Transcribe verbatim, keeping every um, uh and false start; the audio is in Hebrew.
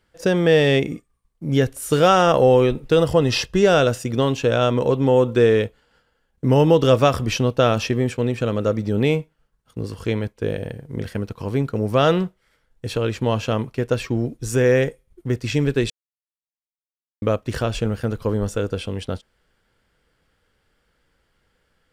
בעצם יצרה, או יותר נכון השפיעה על הסגנון שהיה מאוד מאוד, מאוד מאוד רווח בשנות ה-שבעים שמונים של המדע בדיוני. אנחנו זוכרים את מלחמת הכוכבים כמובן, אפשר לשמוע שם קטע שהוא זה ב-תשעים ותשע בפתיחה של מלחמת הכוכבים הסרט הראשון משנת